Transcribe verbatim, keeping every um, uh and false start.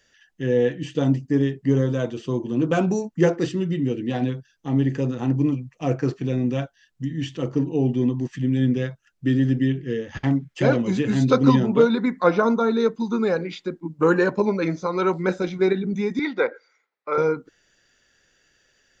e, üstlendikleri görevler de sorgulanıyor. Ben bu yaklaşımı bilmiyordum. Yani Amerika'da hani bunun arka planında bir üst akıl olduğunu, bu filmlerin de belirli bir e, hem kar amacı hem de bunun yanında. Bu böyle bir ajandayla yapıldığını, yani işte böyle yapalım da insanlara bu mesajı verelim diye değil de e,